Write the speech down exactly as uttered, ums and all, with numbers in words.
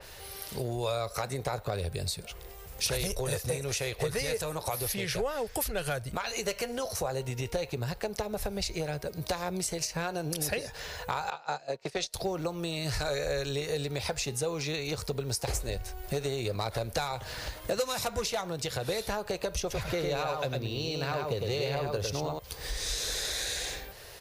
وقاعدين تعركوا عليها بيان سور. شيء يقول اثنين وشيء يقول ثلاثة ونقعدوا في جوان وقفنا غادي. مع إذا كان نوقفوا على دي ديتاي كما هكا نتاع ما فماش إرادة نتاع مثال هانا صحيح. كيفاش تقول لأمي اللي ما يحبش يتزوج يخطب المستحسنات، هذه هي معناتها نتاع هذو ما يحبوش يعملوا انتخابات هاو كيكبشوا في حكاية هاو أمنيين هاو كذا هاو درا شنو.